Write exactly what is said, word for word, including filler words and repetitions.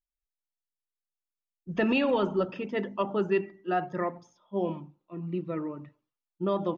The mill was located opposite Lathrop's home on Lever Road, north of